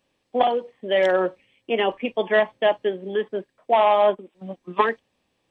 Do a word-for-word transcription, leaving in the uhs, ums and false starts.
floats. There are, you know, people dressed up as Missus Claus, marching